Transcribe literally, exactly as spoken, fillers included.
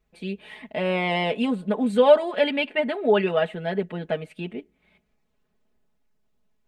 É, e o, o Zoro, ele meio que perdeu um olho, eu acho, né? Depois do time skip.